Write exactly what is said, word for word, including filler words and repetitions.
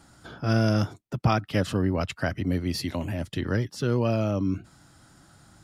uh, the podcast where we watch crappy movies. You don't have to, right? So, um,